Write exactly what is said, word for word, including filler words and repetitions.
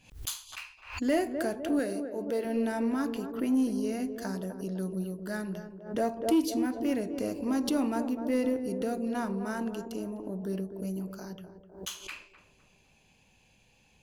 Lake Katwe obedo nam ma kikwinyo iye kado i lobo Uganda. Dok tic ma pire tek ma jo ma gibedo i dog nam man gitimo obedo kwenyo kado.